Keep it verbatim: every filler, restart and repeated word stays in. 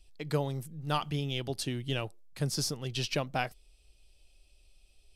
going, not being able to, you know, consistently just jump back